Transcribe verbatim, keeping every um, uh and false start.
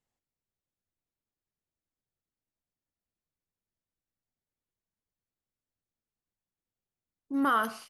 Ma